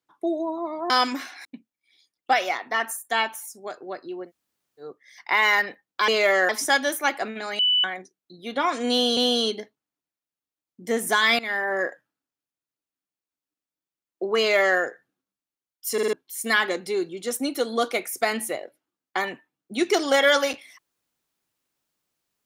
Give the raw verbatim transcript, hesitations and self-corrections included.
Um, but yeah, that's that's what what you would do. And I, I've said this like a million times. You don't need designer wear to snag a dude. You just need to look expensive, and you can literally.